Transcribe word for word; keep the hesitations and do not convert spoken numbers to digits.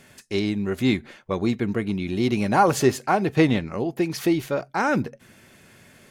in Review, where we've been bringing you leading analysis and opinion on all things FIFA and